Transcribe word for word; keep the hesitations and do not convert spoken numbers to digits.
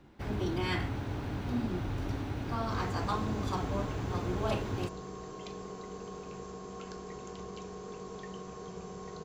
ปีหน้าก็อาจจะต้องขอโทษน้องด้วย